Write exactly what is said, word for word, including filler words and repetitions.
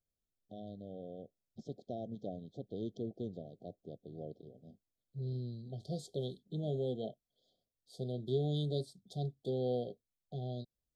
あの、セクターみたいにちょっと影響を受けるんじゃないかってやっぱ言われてるよね。うん、まあ確かに今思えば、その病院がちゃんと、あ